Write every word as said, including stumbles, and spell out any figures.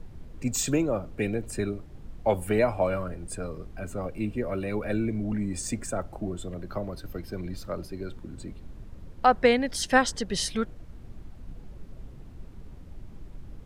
de tvinger Bennett til at være højreorienteret, altså ikke at lave alle mulige zigzag-kurser, når det kommer til for eksempel Israels sikkerhedspolitik. Og Bennetts første beslutning